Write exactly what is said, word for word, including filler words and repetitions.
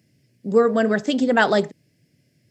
we're, when we're thinking about like